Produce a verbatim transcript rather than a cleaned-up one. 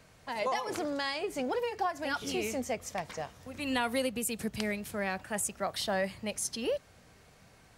Hey, that was amazing. What have you guys been Thank up you. to since X Factor? We've been uh, really busy preparing for our classic rock show next year.